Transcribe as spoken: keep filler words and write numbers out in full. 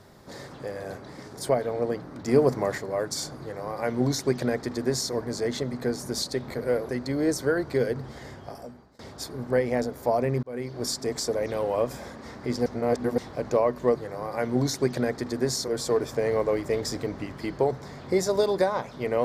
Uh, that's why I don't really deal with martial arts. You know, I'm loosely connected to this organization because the stick uh, they do is very good. Uh, so Ray hasn't fought anybody with sticks that I know of. He's not a dog, you know, I'm loosely connected to this sort of thing, although he thinks he can beat people. He's a little guy, you know.